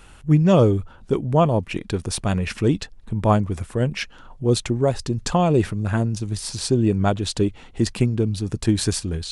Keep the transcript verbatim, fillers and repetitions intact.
We know that one object of the Spanish fleet, combined with the French, was to wrest entirely from the hands of His Sicilian Majesty his kingdoms of the Two Sicilies.